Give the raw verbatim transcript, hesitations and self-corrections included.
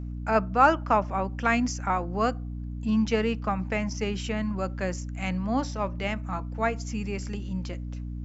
A bulk of our clients are work injury compensation workers and most of them are quite seriously injured.